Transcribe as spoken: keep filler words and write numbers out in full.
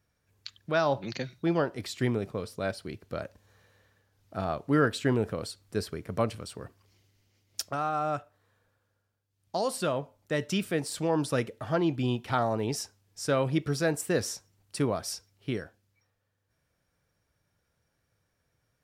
Well, okay. We weren't extremely close last week, but uh, we were extremely close this week. A bunch of us were. Uh, also, that defense swarms like honeybee colonies, so he presents this to us here.